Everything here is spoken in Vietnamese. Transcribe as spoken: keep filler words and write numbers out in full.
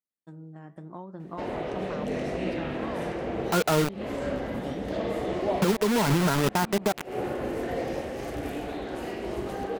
Từng, à, từng ô, từng ô một tông màu xong rồi á Ừ, ừ, suy nghĩ kỹ. đúng đúng rồi, nhưng mà người ta cái